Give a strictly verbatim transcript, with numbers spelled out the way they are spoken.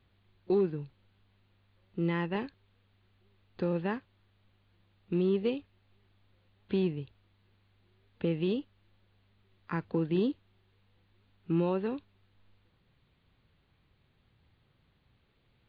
udo, nada, toda, mide, pide, pedí, acudí, modo,